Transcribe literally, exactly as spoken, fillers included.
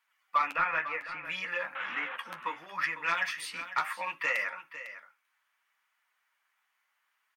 Pendant la guerre civile, les troupes rouges et blanches s'y affrontèrent.